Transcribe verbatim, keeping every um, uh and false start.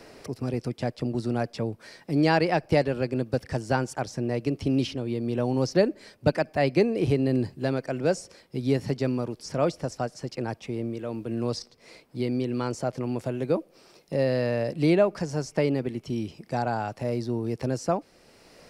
ጡት መሬቶቻችን ብዙ ናቸው እኛ ሪአክት ያደረግንበት ከዛ አንፃር ስናይ ግን ትንሽ ነው የሚለውን ወስደን በቀጣይ ግን ይሄንን ለመቀልበስ የተጀመሩት ስራዎች ተስፋ ሰጪ ናቸው የሚለውን ብንወስድ የሚል ማንሳት ነው የምፈልገው ሌላው ከሰስቴይናቢሊቲ ጋራ ተያይዞ የተነሳው